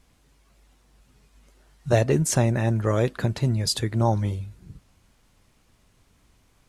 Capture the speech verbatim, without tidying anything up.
That insane android continues to ignore me.